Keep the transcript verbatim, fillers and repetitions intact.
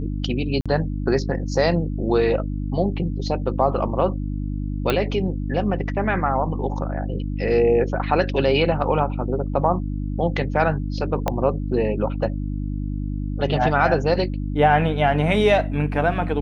كبير جدا في جسم الإنسان وممكن تسبب بعض الأمراض، ولكن لما تجتمع مع عوامل أخرى يعني آه، في حالات قليلة هقولها لحضرتك طبعا ممكن فعلا تسبب أمراض آه، لوحدها، لكن فيما عدا ذلك. يعني يعني هي من كلامك يا